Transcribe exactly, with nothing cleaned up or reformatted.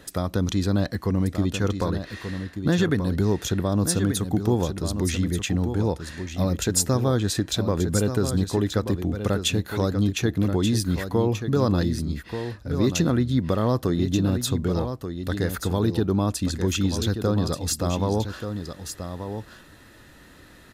státem řízené ekonomiky vyčerpali. Ne, že by nebylo před Vánocemi co kupovat, zboží většinou bylo, ale představa, že si třeba vyberete z několika typů praček, chladníček nebo jízdních kol, byla naivní. Většina lidí brala to jediné, co bylo. Také v kvalitě domácí zboží zřetelně zaostávalo.